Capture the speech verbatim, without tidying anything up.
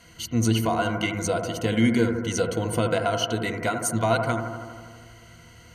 sich vor allem gegenseitig der Lüge. Dieser Tonfall beherrschte den ganzen Wahlkampf.